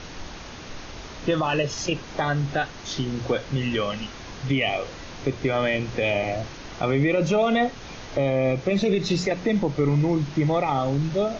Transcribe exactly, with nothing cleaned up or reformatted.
che vale settantacinque milioni di euro. Effettivamente avevi ragione. Eh, penso che ci sia tempo per un ultimo round.